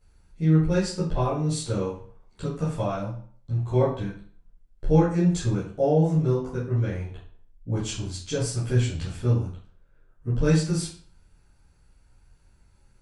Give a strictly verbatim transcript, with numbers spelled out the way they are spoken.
He replaced the pot on the stove, took the phial, uncorked it, poured into it all the milk that remained, which was just sufficient to fill it, replaced the